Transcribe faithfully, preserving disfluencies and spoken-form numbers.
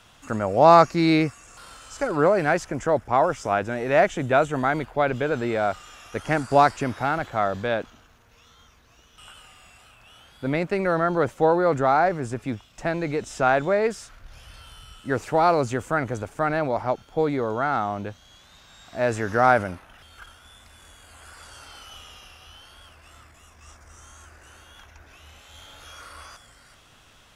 For Milwaukee. It's got really nice control power slides, and it actually does remind me quite a bit of the uh, the Kent Block Gymkhana car a bit. The main thing to remember with four-wheel drive is if you tend to get sideways, your throttle is your friend because the front end will help pull you around as you're driving.